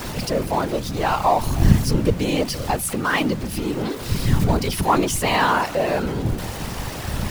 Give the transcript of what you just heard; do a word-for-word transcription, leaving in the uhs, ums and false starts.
Heute wollen wir hier auch zum Gebet als Gemeinde bewegen. Und ich freue mich sehr, ähm,